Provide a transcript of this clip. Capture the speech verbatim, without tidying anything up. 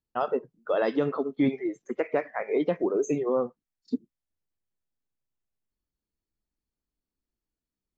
nói về gọi là dân không chuyên thì, thì chắc chắn Hải nghĩ chắc phụ nữ sẽ nhiều hơn.